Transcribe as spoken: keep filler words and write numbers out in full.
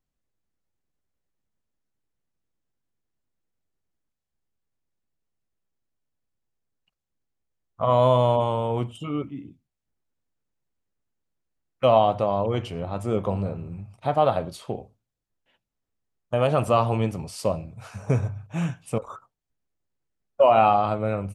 哦，我注意，对啊，对啊，我也觉得它这个功能开发的还不错，还蛮想知道它后面怎么算的。怎么？对啊，还蛮想